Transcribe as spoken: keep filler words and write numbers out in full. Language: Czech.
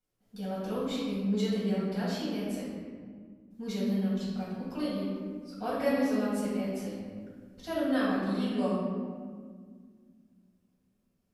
Dělat roušky můžete dělat další věci. Můžete například uklidit, zorganizovat si věci, přerovnávat jídlo,